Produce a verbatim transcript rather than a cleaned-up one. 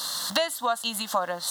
This was easy for us.